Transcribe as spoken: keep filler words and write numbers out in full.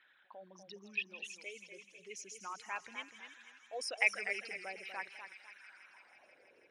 almost delusional state that this is not happening, also aggravated by the fact